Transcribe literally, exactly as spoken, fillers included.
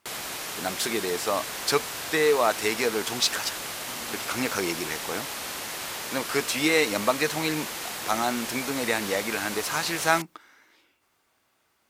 남측에 대해서 적대와 대결을 종식하자 이렇게 강력하게 얘기를 했고요. 그다음에 그 뒤에 연방제 통일 방안 등등에 대한 이야기를 하는데 사실상